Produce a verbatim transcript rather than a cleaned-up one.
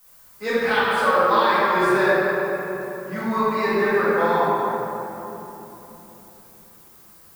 impacts our life is that you will be a different mom.